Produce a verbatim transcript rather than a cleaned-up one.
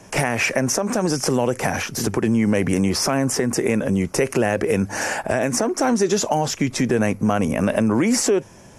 cash, and sometimes it's a lot of cash. It's to put a new, maybe a new science center in, a new tech lab in, uh, and sometimes they just ask you to donate money. And, and research